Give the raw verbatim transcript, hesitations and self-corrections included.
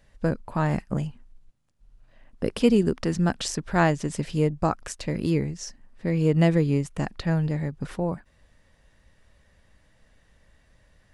but quietly. But Kitty looked as much surprised as if he had boxed her ears, for he had never used that tone to her before.